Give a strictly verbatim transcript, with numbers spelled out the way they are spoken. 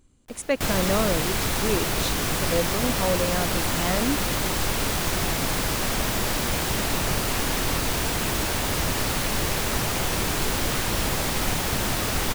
Expect I know which is which, said Edwin, holding out his hand.